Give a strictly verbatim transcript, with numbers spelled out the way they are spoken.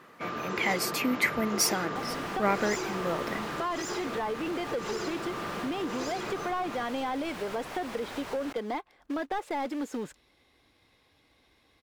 and has two twin sons, Robert and Weldon. Bharat से driving दे तजुर्बे च मैं यूएस च पढ़ाए जाने वाले व्यवस्थित दृष्टिकोण कन्नै मता सहज महसूस